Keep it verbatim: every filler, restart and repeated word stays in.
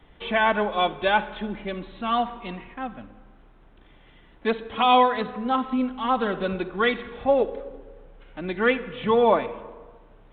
shadow of death to himself in heaven. This power is nothing other than the great hope and the great joy